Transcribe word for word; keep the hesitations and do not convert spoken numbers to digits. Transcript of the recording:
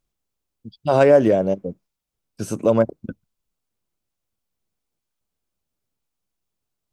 İşte hayal yani. Evet. Kısıtlama